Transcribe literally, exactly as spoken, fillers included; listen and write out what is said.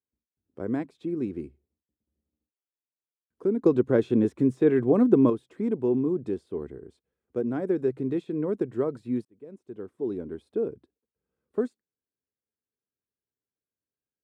by Max G. Levy. Clinical depression is considered one of the most treatable mood disorders, but neither the condition nor the drugs used against it are fully understood. First,